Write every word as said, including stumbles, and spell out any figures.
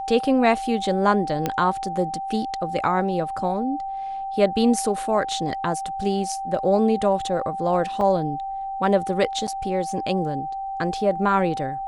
taking refuge in London after the defeat of the army of Conde. He had been so fortunate as to please the only daughter of Lord Holland, one of the richest peers in England, and he had married her.